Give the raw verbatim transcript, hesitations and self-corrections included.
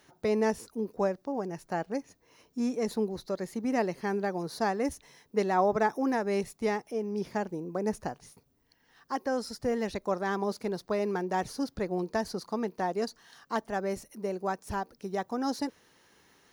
Apenas un cuerpo, buenas tardes, y es un gusto recibir a Alejandra González de la obra Una bestia en mi jardín. Buenas tardes. A todos ustedes les recordamos que nos pueden mandar sus preguntas, sus comentarios a través del WhatsApp que ya conocen.